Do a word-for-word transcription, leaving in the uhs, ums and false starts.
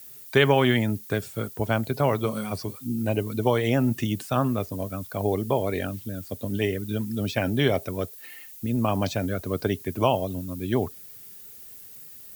Det var ju inte för, på femtiotalet, då, alltså, när det, det var ju en tidsanda som var ganska hållbar egentligen. Så att de levde, de, de kände ju att det var ett, min mamma kände ju att det var ett riktigt val hon hade gjort.